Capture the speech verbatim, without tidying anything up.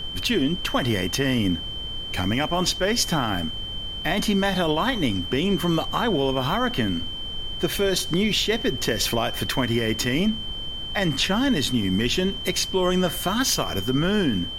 of June twenty eighteen. Coming up on Space Time, antimatter lightning beamed from the eyewall of a hurricane, the first New Shepard test flight for twenty eighteen, and China's new mission exploring the far side of the moon.